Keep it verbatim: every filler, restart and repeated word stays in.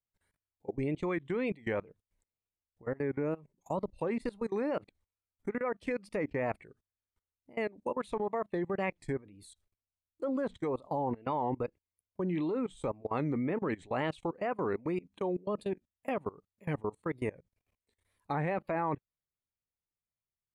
what we enjoyed doing together. Where did uh, all the places we lived? Who did our kids take after? And what were some of our favorite activities? The list goes on and on, but when you lose someone, the memories last forever, and we don't want to ever, ever forget. I have found